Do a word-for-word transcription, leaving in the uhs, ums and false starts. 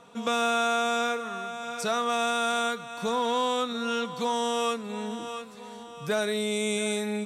بر توکل کن در این